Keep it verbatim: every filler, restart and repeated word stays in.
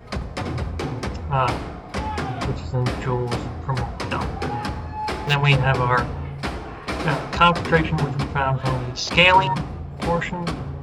uh, which is in joules per mole. And then we have our uh, concentration, which we found from the scaling portion.